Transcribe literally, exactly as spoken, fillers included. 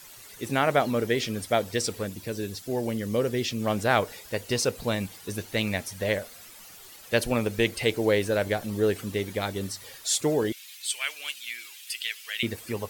It's not about motivation, it's about discipline, because it is for when your motivation runs out, that discipline is the thing that's there. That's one of the big takeaways that I've gotten really from David Goggins' story. So I want you to get ready to feel the